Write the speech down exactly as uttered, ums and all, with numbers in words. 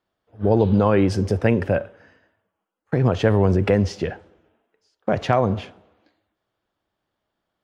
wall of noise, and to think that pretty much everyone's against you. It's quite a challenge.